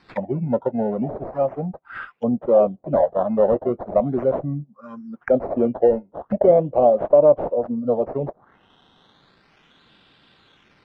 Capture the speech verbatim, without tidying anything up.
von Rügen. Mal gucken, wo wir nächstes Jahr sind. Und äh, genau, da haben wir heute zusammengesessen äh, mit ganz vielen Speakern, ein paar Startups aus dem Innovations-